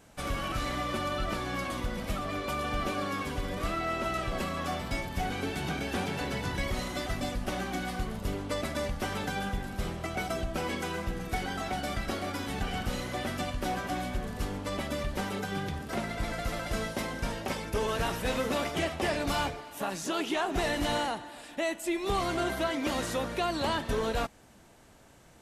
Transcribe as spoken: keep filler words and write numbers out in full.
Φεύγω και τέρμα, θα ζω για μένα, έτσι μόνο θα νιώσω καλά τώρα.